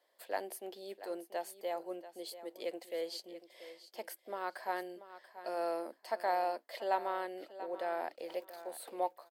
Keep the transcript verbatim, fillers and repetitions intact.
Pflanzen gibt und dass der Hund nicht mit irgendwelchen Textmarkern, äh, Tackerklammern oder Elektrosmog